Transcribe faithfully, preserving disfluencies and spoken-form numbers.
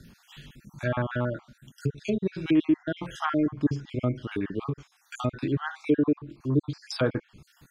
Uh, to do this, we now find this event variable, and the event variable looks like